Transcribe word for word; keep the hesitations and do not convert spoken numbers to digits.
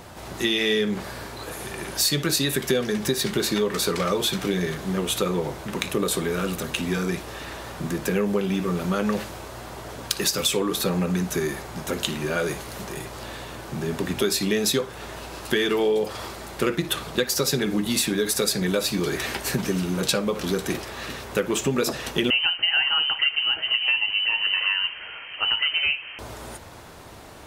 Eh, siempre sí, efectivamente, siempre he sido reservado, siempre me ha gustado un poquito la soledad, la tranquilidad de, de tener un buen libro en la mano, estar solo, estar en un ambiente de, de tranquilidad, de, de, de un poquito de silencio. Pero te repito, ya que estás en el bullicio, ya que estás en el ácido de, de la chamba, pues ya te, te acostumbras. En